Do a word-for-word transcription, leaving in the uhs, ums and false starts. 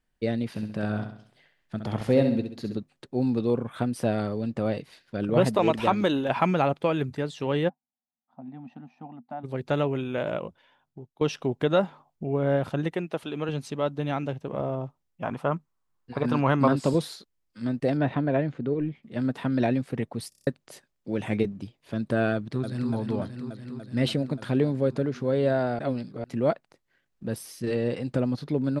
يعني فانت فانت حرفيا بت... بتقوم بدور خمسة وانت واقف، طب يا فالواحد اسطى، ما بيرجع من... تحمل حمل على بتوع الامتياز شويه، خليهم يشيلوا الشغل بتاع الفيتالا وال... والكشك وكده، وخليك انت في الامرجنسي بقى، الدنيا عندك تبقى يعني فاهم، الحاجات ما المهمه ما انت بس. بص، ما انت يا اما تحمل عليهم في دول، يا اما تحمل عليهم في الريكوستات والحاجات دي، فانت بتوزن الموضوع. ماشي، ممكن تخليهم فايتالو شوية او وقت الوقت، بس آه، انت لما تطلب منهم